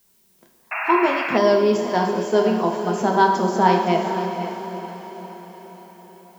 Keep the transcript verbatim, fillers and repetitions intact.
How many calories does a serving of Masala Thosai have